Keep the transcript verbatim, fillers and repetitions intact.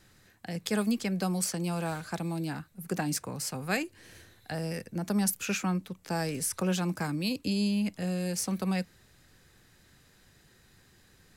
kierownikiem domu seniora Harmonia w Gdańsku-Osowej. Natomiast przyszłam tutaj z koleżankami i są to moje